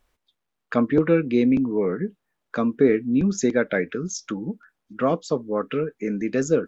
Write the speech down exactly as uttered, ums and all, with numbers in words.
Computer Gaming World compared new Sega titles to "drops of water in the desert".